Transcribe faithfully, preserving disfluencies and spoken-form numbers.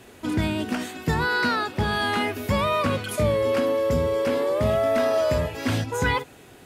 Make the perfect two.